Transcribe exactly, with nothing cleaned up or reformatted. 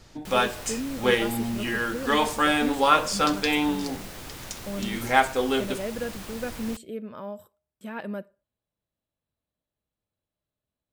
But when your girlfriend wants something, you Und have to live the generell bedeutet Yoga für mich eben auch, ja, immer